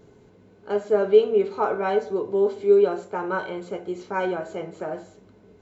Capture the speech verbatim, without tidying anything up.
a serving with hot rice would both fill your stomach and satisfy your senses